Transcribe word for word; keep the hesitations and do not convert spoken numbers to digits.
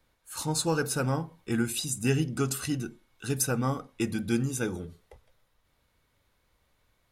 François Rebsamen est le fils d'Éric Gottfried Rebsamen et de Denise Agron.